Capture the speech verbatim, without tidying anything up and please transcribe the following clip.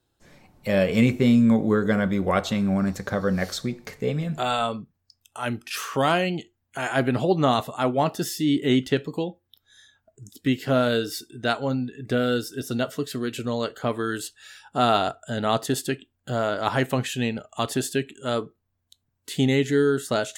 Uh, anything we're going to be watching and wanting to cover next week, Damien? Um, I'm trying. I, I've been holding off. I want to see Atypical because that one does. It's a Netflix original. It covers uh, an autistic, uh, a high functioning autistic uh, teenager slash